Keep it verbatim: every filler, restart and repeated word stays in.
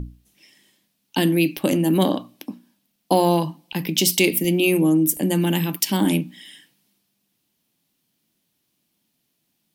and re-putting them up, or I could just do it for the new ones, and then when I have time,